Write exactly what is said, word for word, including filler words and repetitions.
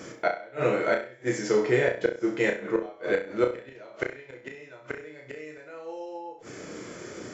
I don't know if this is okay. I'm just looking at the graph and then look at it. I'm fading again. I'm fading again. And oh,